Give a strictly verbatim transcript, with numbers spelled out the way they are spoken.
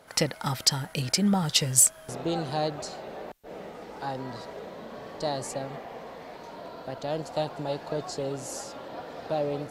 after eighteen marches. It's been hard and tiresome, but I want to thank my coaches, parents,